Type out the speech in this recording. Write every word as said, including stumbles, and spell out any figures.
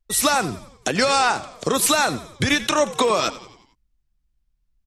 Руслан! Алло! Руслан! Бери трубку!